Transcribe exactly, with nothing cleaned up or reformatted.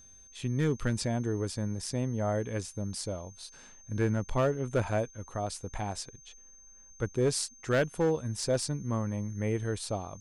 She knew Prince Andrew was in the same yard as themselves, and in a part of the hut across the passage. But this dreadful, incessant moaning made her sob.